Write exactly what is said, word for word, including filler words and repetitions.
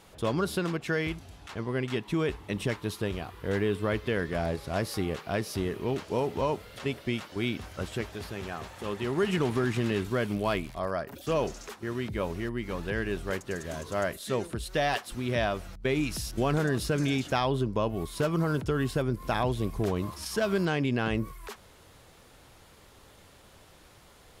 So I'm going to send him a trade, and we're going to get to it and check this thing out. There it is right there, guys. I see it. I see it. Whoa, whoa, whoa. Sneak peek. Wait. Let's check this thing out. So the original version is red and white. All right. So here we go. Here we go. There it is right there, guys. All right. So for stats, we have base one hundred seventy-eight thousand bubbles, seven hundred thirty-seven thousand coins, seven ninety-nine